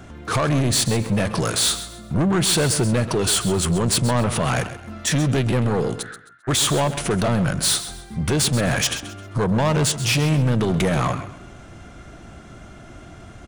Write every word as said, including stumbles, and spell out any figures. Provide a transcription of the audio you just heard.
Cartier snake necklace. Rumor says the necklace was once modified. Two big emeralds were swapped for diamonds. This matched her modest Jane Mendel gown.